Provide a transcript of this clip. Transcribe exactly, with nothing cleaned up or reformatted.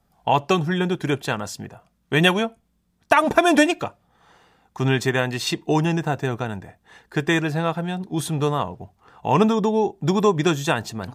어떤 훈련도 두렵지 않았습니다. 왜냐고요? 땅 파면 되니까. 군을 제대한 지 십오 년이 다 되어가는데 그때 일을 생각하면 웃음도 나오고 어느 누구도, 누구도 믿어주지 않지만